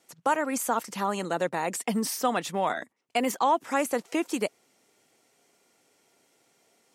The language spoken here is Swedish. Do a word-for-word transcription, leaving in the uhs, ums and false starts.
buttery soft Italian leather bags, and so much more. And is all priced at fifty to